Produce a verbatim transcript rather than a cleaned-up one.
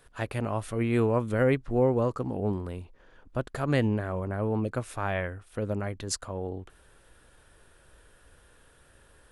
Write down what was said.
I can offer you a very poor welcome only, but come in now, and I will make a fire, for the night is cold."